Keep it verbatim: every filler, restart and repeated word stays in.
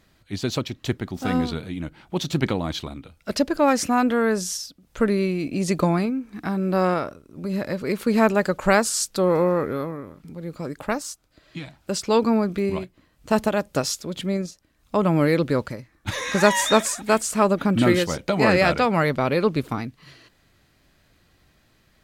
Is there such a typical thing uh, as a, you know, what's a typical Icelander? A typical Icelander is pretty easygoing, and uh, we ha- if, if we had like a crest or, or, or what do you call it, crest? Yeah. The slogan would be right. "Þetta reddast," which means, "Oh, don't worry, it'll be okay," because that's that's that's how the country no is. Sweat. Don't worry yeah, about yeah, it. Don't worry about it. It'll be fine.